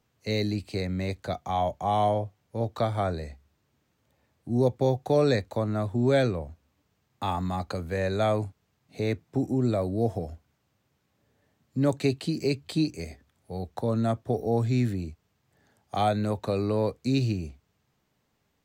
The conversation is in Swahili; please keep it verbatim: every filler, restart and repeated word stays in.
e like me ka ao ao o ka hale. Ua pokole kona huelo, a maka velau he puula woho. No ke ki e ki e o kona po o hivi, a no ka lo ihi.